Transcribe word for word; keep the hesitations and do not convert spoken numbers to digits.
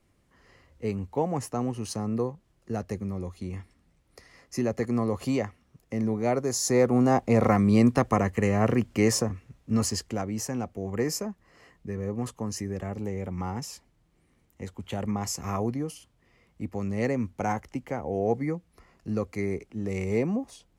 en cómo estamos usando la tecnología. Si la tecnología, en lugar de ser una herramienta para crear riqueza, nos esclaviza en la pobreza, debemos considerar leer más, escuchar más audios y poner en práctica, obvio, lo que leemos